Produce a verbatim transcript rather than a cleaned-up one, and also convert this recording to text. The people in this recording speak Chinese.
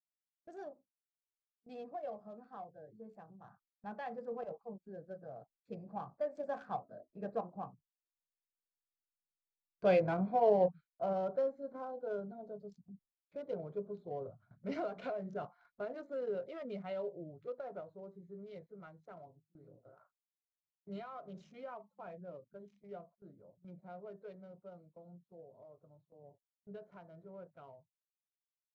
就是你会有很好的一些想法，然后当然就是会有控制的这个情况，但是就是好的一个状况。对，然后呃，但是他的那个叫做什么缺点我就不说了，没有啦，开玩笑。反正就是因为你还有五，就代表说其实你也是蛮向往自由的啦。你要你需要快乐跟需要自由，你才会对那份工作呃怎么说，你的产能就会高。